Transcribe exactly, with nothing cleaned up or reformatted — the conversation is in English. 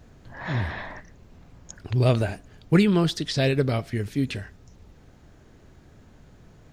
Mm. Love that. What are you most excited about for your future?